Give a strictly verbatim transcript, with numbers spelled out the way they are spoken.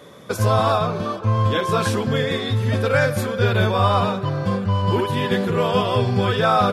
Як зашумить вітрець у дерева, у тілі кров моя.